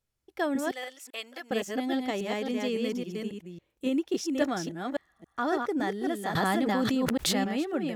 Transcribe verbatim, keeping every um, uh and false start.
ഈ കൗൺസിലേഴ്സ് എന്റെ പ്രശ്നങ്ങൾ കൈകാര്യം ചെയ്യുന്ന രീതി എനിക്കിഷ്ടമാണ്. അവർക്ക് നല്ല സഹാനുഭൂതിയും ക്ഷമയുമുണ്ട്.